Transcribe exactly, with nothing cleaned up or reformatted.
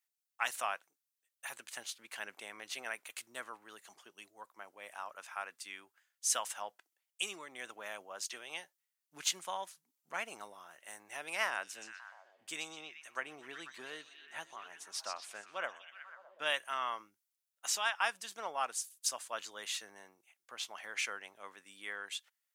I thought had the potential to be kind of damaging, and I, I could never really completely work my way out of how to do self-help anywhere near the way I was doing it, which involved writing a lot and having ads and getting writing really good headlines and stuff and whatever. But um, so I, I've there's been a lot of self-flagellation and personal hair shirting over the years.